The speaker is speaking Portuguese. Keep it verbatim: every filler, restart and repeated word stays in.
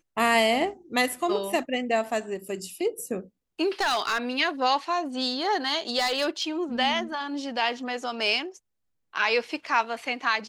Ah, é? Mas como que você Tô. aprendeu a fazer? Foi difícil? Então, a minha avó fazia, né? E aí eu tinha uns dez Hum. anos de idade, mais ou menos. Aí eu ficava sentadinha